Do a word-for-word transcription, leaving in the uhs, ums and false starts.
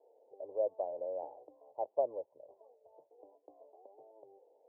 and read by an A I. Have fun listening.